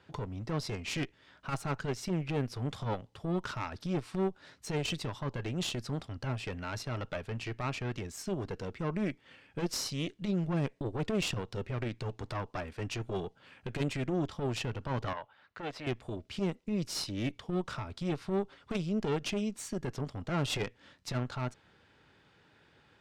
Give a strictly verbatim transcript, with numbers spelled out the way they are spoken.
户口民调显示，哈萨克现任总统托卡耶夫在十九号的临时总统大选拿下了 百分之八十二点四五 的得票率，而其另外五位对手得票率都不到 百分之五。而根据路透社的报道，各界普遍预期托卡耶夫会赢得这一次的总统大选，将他